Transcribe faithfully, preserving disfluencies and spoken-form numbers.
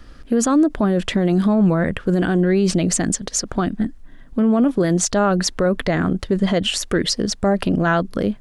He was on the point of turning homeward with an unreasoning sense of disappointment, when one of Lynn's dogs broke down through the hedge of spruces, barking loudly.